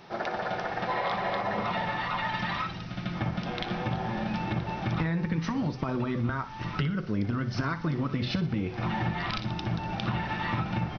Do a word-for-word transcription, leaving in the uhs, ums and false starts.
And the controls, by the way, map beautifully. They're exactly what they should be.